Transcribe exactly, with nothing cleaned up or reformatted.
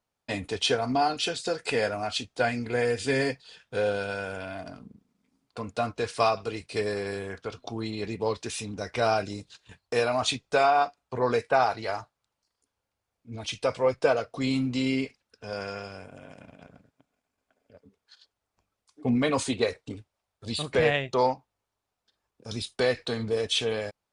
Niente, c'era Manchester che era una città inglese eh, con tante fabbriche, per cui rivolte sindacali. Era una città proletaria, una città proletaria, quindi eh, con meno fighetti Ok. rispetto, rispetto invece.